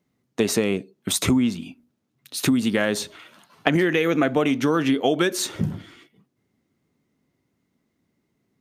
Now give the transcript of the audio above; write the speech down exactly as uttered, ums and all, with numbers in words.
They say, it was too easy. It's too easy, guys. I'm here today with my buddy Georgie Obitz.